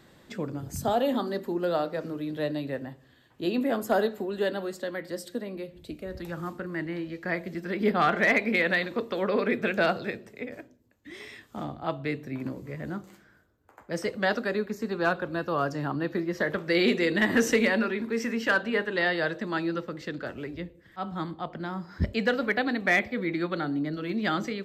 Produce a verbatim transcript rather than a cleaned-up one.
छोड़ना। सारे हमने फूल लगा के अब नूरीन रहना ही रहना है यहीं पे। हम सारे फूल जो है ना वो इस टाइम एडजस्ट करेंगे, ठीक है। तो यहाँ पर मैंने ये कहा है कि जितने ये हार रह गए हैं ना इनको तोड़ो और इधर डाल देते हैं। हाँ अब बेहतरीन हो गया है ना। वैसे मैं तो कह रही हूँ किसी ने ब्याह करना है तो आ जाए, हमने फिर ये सेटअप दे ही देना है ऐसे यार। नूरीन को किसी की शादी है तो ले यार थे माइयों का फंक्शन कर लीजिए। अब हम अपना इधर तो बेटा मैंने बैठ के वीडियो बनानी है नूरीन, यहाँ से ये